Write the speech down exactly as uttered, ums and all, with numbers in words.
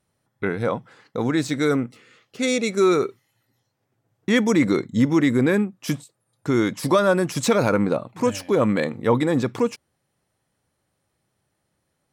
해요. 그러니까 우리 지금 K리그 일 부 리그, 이 부 리그는 주, 그 주관하는 주체가 다릅니다. 프로축구연맹. 여기는 이제 프로축구